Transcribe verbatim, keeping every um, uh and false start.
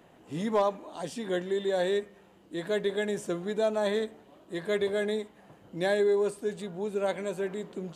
ही बाब अशी घडलेली आहे। एका ठिकाणी संविधान आहे, एका ठिकाणी न्यायव्यवस्थेची बूज राखण्यासाठी तुमची